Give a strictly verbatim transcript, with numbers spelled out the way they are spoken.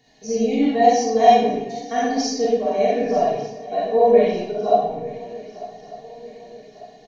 is a universal language understood by everybody, but already forgotten.